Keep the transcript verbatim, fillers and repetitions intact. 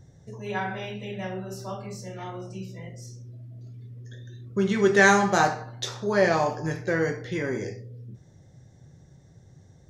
Basically, our main thing that we was focusing on was defense. When you were down by twelve in the third period,